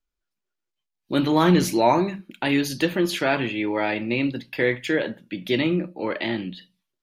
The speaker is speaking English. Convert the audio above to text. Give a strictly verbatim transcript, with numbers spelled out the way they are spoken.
When the line is long, I use a different strategy where I name the character at the beginning or end.